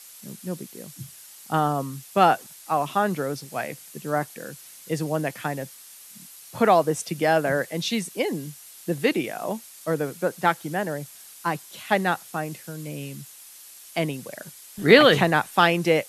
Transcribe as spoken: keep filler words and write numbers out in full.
no, no big deal. Um, but Alejandro's wife, the director, is the one that kind of put all this together, and she's in the video or the, the documentary. I cannot find her name anywhere. Really? I cannot find it